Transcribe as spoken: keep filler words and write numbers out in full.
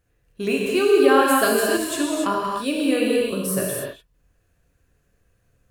Lithium یا سنگصر چھُ اکھ کیمیٲیی عُنصر۔